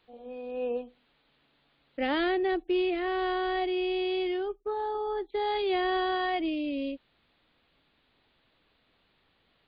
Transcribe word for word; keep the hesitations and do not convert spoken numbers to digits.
प्राणबिहारी रूप जयारी